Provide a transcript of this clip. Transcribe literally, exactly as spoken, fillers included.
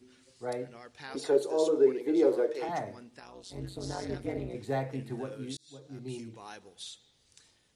right? Because all of the videos are tagged, and so now you're getting exactly to what you what you need. Bibles.